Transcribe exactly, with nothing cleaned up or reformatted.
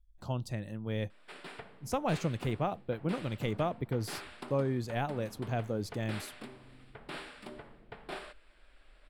content, and we're in some ways trying to keep up, but we're not going to keep up because those outlets would have those games